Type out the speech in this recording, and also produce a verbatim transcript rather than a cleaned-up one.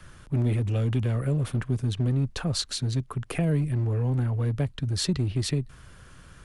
When we had loaded our elephant with as many tusks as it could carry and were on our way back to the city, he said,